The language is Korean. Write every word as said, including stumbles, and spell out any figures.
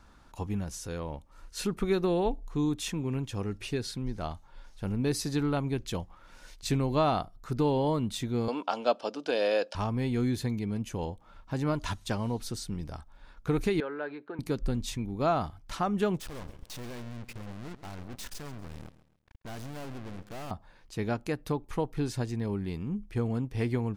겁이 났어요. 슬프게도 그 친구는 저를 피했습니다. 저는 메시지를 남겼죠. 진호가 그 돈 지금 안 갚아도 돼. 다음에 여유 생기면 줘. 하지만 답장은 없었습니다. 그렇게 연락이 끊겼던 친구가 탐정처럼 제가 있는 병원을 알고 찾아온 거예요. 나중에 알고 보니까 제가 깨톡 프로필 사진에 올린 병원 배경을